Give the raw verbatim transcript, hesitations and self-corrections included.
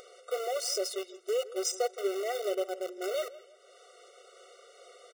commence à se vider, constate le nerf à leur abandonner.